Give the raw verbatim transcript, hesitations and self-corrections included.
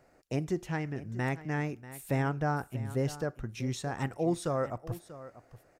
entertainment magnate, founder, investor, producer, and also a prof-